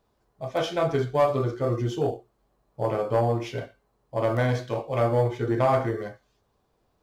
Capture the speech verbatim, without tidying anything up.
Affascinante sguardo del caro Gesù, ora dolce, ora mesto, ora gonfio di lacrime.